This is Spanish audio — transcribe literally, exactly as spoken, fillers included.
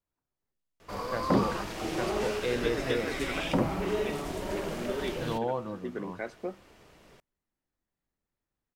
Casco, casco L S D. No, no, no. ¿Sí, pero un casco?